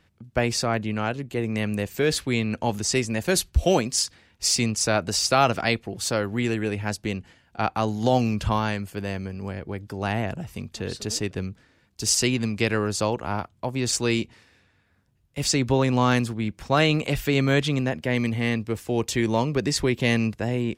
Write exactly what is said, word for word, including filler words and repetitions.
Bayside United, getting them their first win of the season, their first points since uh, the start of April. So really, really has been uh, a long time for them, and we're we're glad, I think, to, to see them to see them get a result. Uh, obviously, F C Bulleen Lions will be playing F V Emerging in that game in hand before too long, but this weekend they